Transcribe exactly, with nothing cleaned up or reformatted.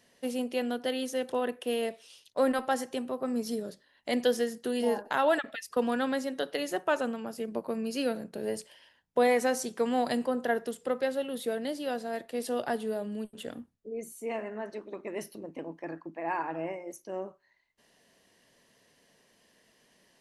estoy sintiendo triste porque hoy no pasé tiempo con mis hijos. Entonces tú dices, Claro. ah, bueno, pues como no me siento triste pasando más tiempo con mis hijos. Entonces puedes así como encontrar tus propias soluciones y vas a ver que eso ayuda mucho. Y sí, además yo creo que de esto me tengo que recuperar, ¿eh? Esto